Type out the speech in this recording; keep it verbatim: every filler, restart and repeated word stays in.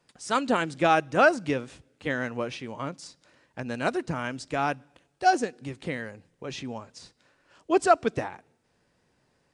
sometimes God does give Karen what she wants, and then other times God doesn't give Karen what she wants. What's up with that?